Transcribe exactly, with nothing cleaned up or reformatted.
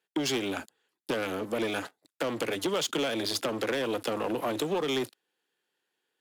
ysillä välillä Tampere-Jyväskylä, eli siis Tampereella tämä on ollut Aitovuoren liitto.